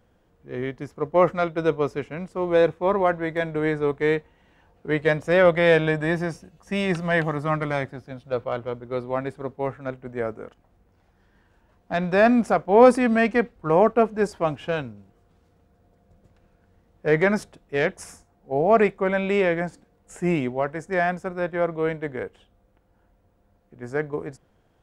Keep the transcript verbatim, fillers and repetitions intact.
it is proportional to the position. So therefore what we can do is, okay, we can say, okay, this is C is my horizontal axis instead of alpha, because one is proportional to the other. And then suppose you make a plot of this function against x or equivalently against C, what is the answer that you are going to get? It is a go, it's